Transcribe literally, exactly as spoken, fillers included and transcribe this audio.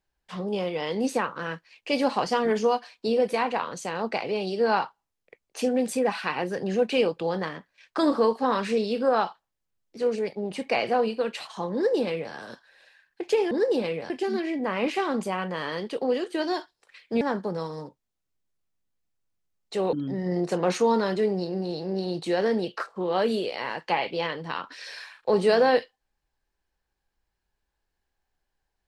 成年人，你想啊，这就好像是说一个家长想要改变一个青春期的孩子，你说这有多难？更何况是一个，就是你去改造一个成年人，这个成年人真的是难上加难。就我就觉得你千万不能，就嗯，嗯，怎么说呢？就你你你觉得你可以改变他，我觉得